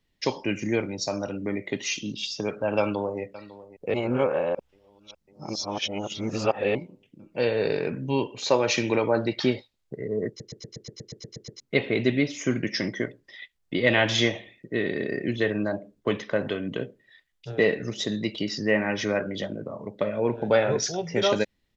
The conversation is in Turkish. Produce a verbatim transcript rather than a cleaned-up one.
Çok da üzülüyorum insanların böyle kötü şey- sebeplerden dolayı. E, e, e, bu savaşın globaldeki e, epey de bir sürdü çünkü. Bir enerji e, üzerinden politika döndü. Evet. İşte Rusya dedi ki size enerji vermeyeceğim dedi Avrupa'ya. Avrupa Evet. bayağı bir O, o sıkıntı yaşadı. biraz